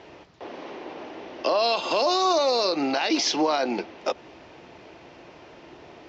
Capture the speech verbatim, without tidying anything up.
Oh, nice one.